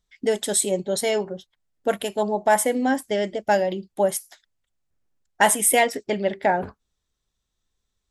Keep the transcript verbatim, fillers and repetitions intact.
de ochocientos euros, porque como pasen más deben de pagar impuestos. Así sea el, el mercado.